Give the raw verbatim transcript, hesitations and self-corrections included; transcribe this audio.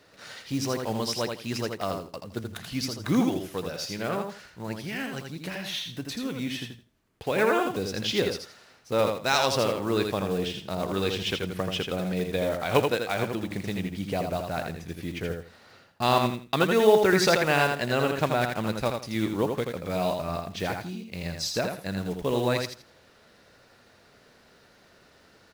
He's like almost like he's like uh, the he's like Google for this, you know? I'm like, yeah, like you guys, the two of you should play around with this, and she is. So that was a really fun relation, uh, relationship and friendship that I made there. I hope that I hope that we continue to geek out about that into the future. Um, I'm gonna do a little thirty second ad, and then I'm gonna come back. I'm gonna talk to you real quick about uh, Jackie and Steph, and then we'll put a like.